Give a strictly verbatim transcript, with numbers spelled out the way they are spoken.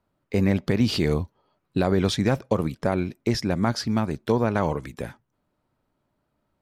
En el perigeo, la velocidad orbital es la máxima de toda la órbita.